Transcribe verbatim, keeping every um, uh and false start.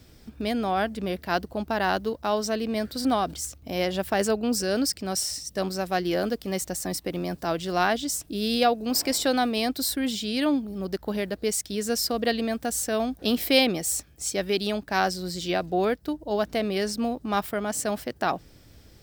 menor de mercado comparado aos alimentos nobres. É, já faz alguns anos que nós estamos avaliando aqui na Estação Experimental de Lages e alguns questionamentos surgiram no decorrer da pesquisa sobre alimentação em fêmeas, se haveriam casos de aborto ou até mesmo má formação fetal.